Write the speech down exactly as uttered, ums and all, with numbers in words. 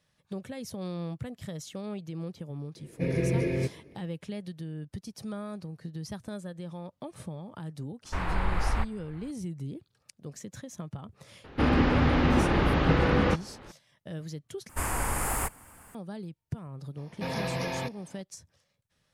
Donc là, ils sont en pleine création, ils démontent, ils remontent, ils font tout ça, avec l'aide de petites mains, donc de certains adhérents enfants, ados, qui viennent aussi euh, les aider. Donc c'est très sympa. Euh, vous êtes tous... On va les peindre. Donc les créations seront faites